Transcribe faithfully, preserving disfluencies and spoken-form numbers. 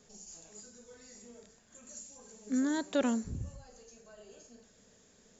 natura